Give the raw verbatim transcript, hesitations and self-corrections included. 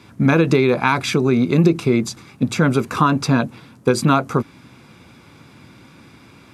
metadata actually indicates in terms of content that's not provided.